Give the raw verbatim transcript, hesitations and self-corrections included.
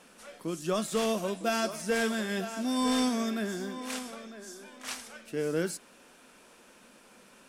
کجا صحبت زمونه که رس